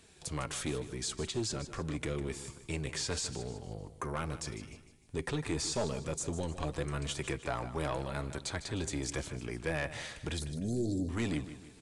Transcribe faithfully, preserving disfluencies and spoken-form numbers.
Smart field these switches, I'd probably go with inaccessible or granity. The click is solid, that's the one part they managed to get down well, and the tactility is definitely there, but it's really